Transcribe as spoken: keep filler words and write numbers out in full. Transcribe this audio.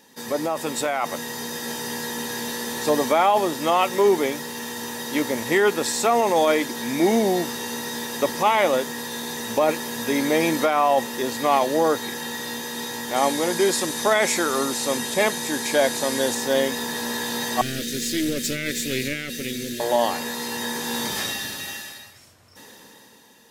but nothing's happened. So the valve is not moving. You can hear the solenoid move the pilot, but the main valve is not working. Now I'm going to do some pressure or some temperature checks on this thing uh, to see what's actually happening in the line.